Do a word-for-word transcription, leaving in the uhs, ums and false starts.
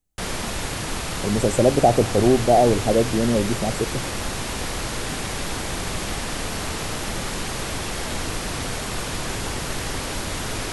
المسلسلات بتاعت الحروب بقى والحاجات دي يعني ما بتجيش معاك سكه؟